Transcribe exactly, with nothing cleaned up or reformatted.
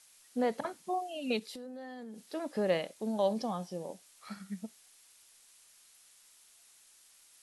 근데 짬뽕이 주는 좀 그래. 뭔가 엄청 아쉬워.